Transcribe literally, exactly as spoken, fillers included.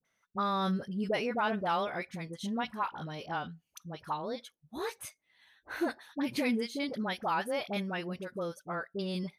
Um, you bet your bottom dollar I transitioned my co- my um my college. What? I transitioned my closet and my winter clothes are in